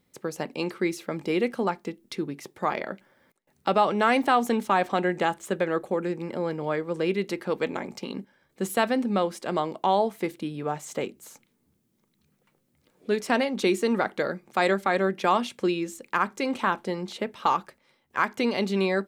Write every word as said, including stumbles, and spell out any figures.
percent increase from data collected two weeks prior. About nine thousand five hundred deaths have been recorded in Illinois related to COVID nineteen, the seventh most among all fifty U S states. Lieutenant Jason Rector, Fighter Fighter Josh Pleas, Acting Captain Chip Hawk, Acting Engineer